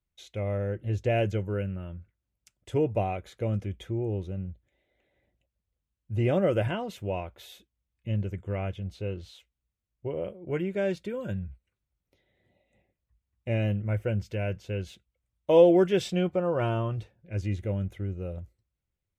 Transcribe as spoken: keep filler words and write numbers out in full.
start. His dad's over in the toolbox going through tools, and the owner of the house walks into the garage and says, "What, what are you guys doing?" And my friend's dad says, "Oh, we're just snooping around," as he's going through the